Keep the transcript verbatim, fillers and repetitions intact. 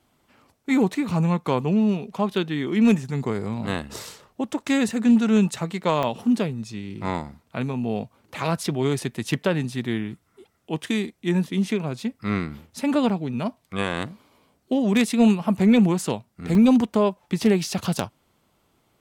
이게 어떻게 가능할까? 너무 과학자들이 의문이 드는 거예요. 네. 어떻게 세균들은 자기가 혼자인지 어. 아니면 뭐 다 같이 모여있을 때 집단인지를 어떻게 얘는 인식을 하지? 음. 생각을 하고 있나? 네. 어, 우리 지금 한 백 명 모였어. 음. 백 명부터 빛을 내기 시작하자.